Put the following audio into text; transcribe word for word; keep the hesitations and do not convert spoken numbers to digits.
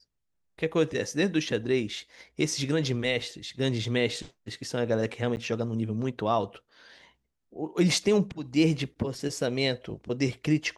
O que acontece? Dentro do xadrez, esses grandes mestres, grandes mestres, que são a galera que realmente joga num nível muito alto, o- eles têm um poder de processamento, poder crítico